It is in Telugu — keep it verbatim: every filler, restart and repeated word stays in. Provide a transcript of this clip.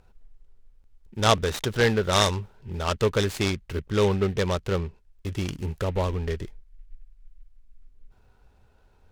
నా బెస్ట్ ఫ్రెండ్ రామ్ నాతో కలిసి ట్రిప్లో ఉండుంటే మాత్రం ఇది ఇంకా బాగుండేది.